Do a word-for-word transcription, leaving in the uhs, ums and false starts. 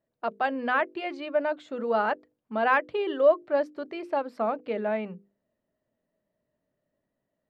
अपन नाट्य जीवनक शुरुआत मराठी लोक प्रस्तुति सभसँ कयलनि।